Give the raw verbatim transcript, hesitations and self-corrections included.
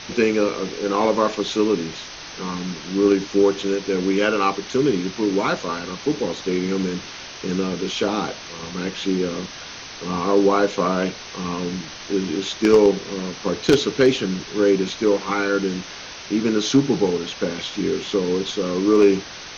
thing uh, in all of our facilities. Um, really fortunate that we had an opportunity to put Wi-Fi in our football stadium and in uh, the shot. Um, actually, uh, uh, our Wi-Fi um, is, is still uh, participation rate is still higher than even the Super Bowl this past year. So it's uh, really